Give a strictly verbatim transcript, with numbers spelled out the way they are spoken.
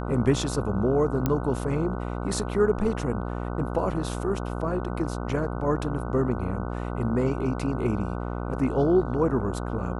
Ambitious of a more than local fame, he secured a patron and fought his first fight against Jack Barton of Birmingham in May eighteen eighty at the Old Loiterers Club.